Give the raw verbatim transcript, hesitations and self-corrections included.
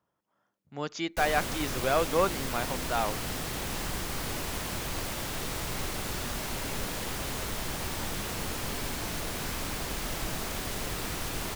Mochi Taiyaki is well known in my hometown.